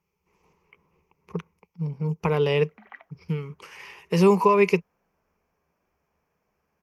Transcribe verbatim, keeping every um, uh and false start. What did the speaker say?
Por ujú, para leer, ujú. ¿Es un hobby que